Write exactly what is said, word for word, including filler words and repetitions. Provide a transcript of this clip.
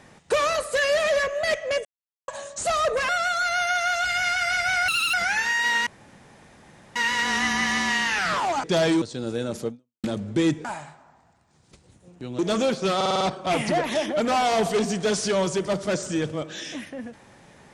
'Cause say you make me feel so right. Tayo na na bête. Yung ano, felicitation, c'est pas facile.